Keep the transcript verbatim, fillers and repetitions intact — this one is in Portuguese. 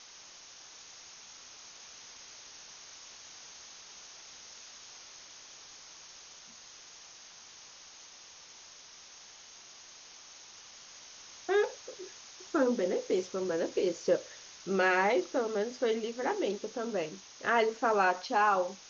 Foi um benefício, foi um benefício. Mas pelo menos foi livramento também. Ah, ele falar tchau.